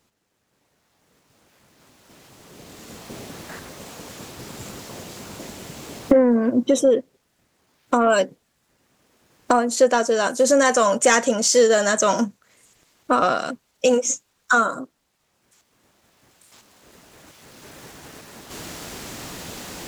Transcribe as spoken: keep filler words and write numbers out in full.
嗯，就是呃哦，知道知道，就是那种家庭式的那种呃饮，嗯